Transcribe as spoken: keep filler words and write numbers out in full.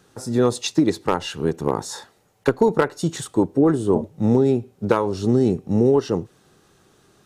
девяносто четыре спрашивает вас, какую практическую пользу мы должны, можем